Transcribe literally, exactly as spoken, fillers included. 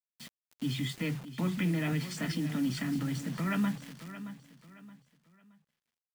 Y si usted por primera vez está sintonizando este programa,